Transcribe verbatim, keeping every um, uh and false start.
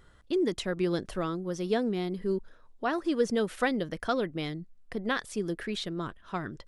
In the turbulent throng was a young man who, while he was no friend of the colored man, could not see Lucretia Mott harmed.